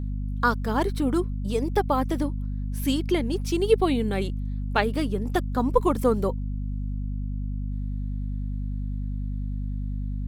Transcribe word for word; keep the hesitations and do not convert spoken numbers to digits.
ఆ కారు చూడు ఎంత పాతదో. సీట్లన్నీ చినిగిపోయున్నాయి, పైగా ఎంత కంపు కొడుతోందో.